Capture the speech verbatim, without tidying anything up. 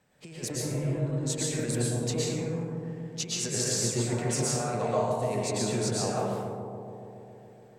He has made strength visible to you. Jesus is reconciling all things to himself.